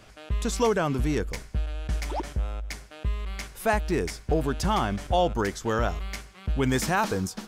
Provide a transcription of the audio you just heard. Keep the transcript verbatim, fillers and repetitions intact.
to slow down the vehicle. Fact is, over time, all brakes wear out. When this happens,